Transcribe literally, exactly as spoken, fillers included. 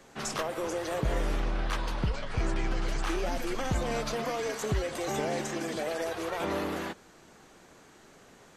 Sparkles in champagne. B I B my section, royalty, if it's sexy, man, that be my name.